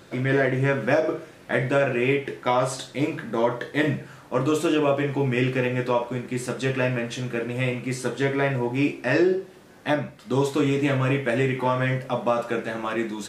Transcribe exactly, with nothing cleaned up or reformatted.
Email ID है web at the rate cast inc dot in। और दोस्तों जब आप इनको मेल करेंगे तो आपको इनकी सब्जेक्ट लाइन मेंशन करनी है। इनकी सब्जेक्ट लाइन होगी एल एम। दोस्तों ये थी हमारी पहली रिक्वायरमेंट। अब बात करते हैं हमारी दूसरी